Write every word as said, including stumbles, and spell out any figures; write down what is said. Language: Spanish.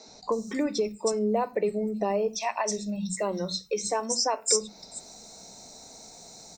Concluye con la pregunta hecha a los mexicanos: ¿estamos aptos?